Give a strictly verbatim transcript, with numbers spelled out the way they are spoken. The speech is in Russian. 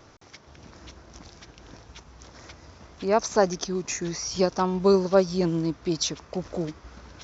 Я в садике учусь, я там был военный печек ку-ку.